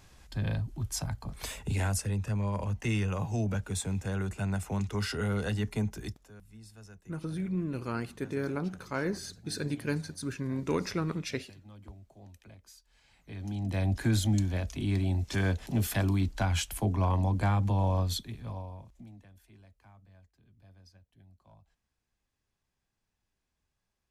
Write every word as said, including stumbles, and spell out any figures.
utcákat. Igen, hát szerintem a, a tél, a hó beköszönte előtt lenne fontos. Egyébként itt vízvezeték... Nach Süden reichte der Landkreis bis an die Grenze zwischen Deutschland und Tschechien. Nagyon komplex, minden közművet érintő felújítást foglal magába, az, a mindenféle kábelt bevezetünk a